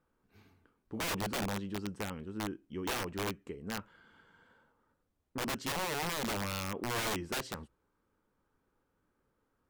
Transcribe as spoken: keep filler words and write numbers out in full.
不过我觉得这种东西就是这样，就是有要我就会给。那我的节目的内容啊，我也在想，